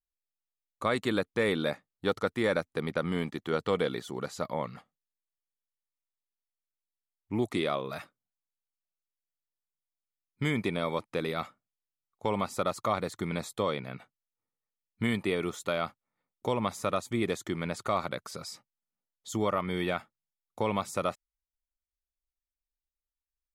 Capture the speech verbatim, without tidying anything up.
Kaikille teille, jotka tiedätte, mitä myyntityö todellisuudessa on. Lukijalle. Myyntineuvottelija kolmesataakaksikymmentäkaksi. Myyntiedustaja kolmesataaviisikymmentäkahdeksan. Suoramyyjä kolmesataa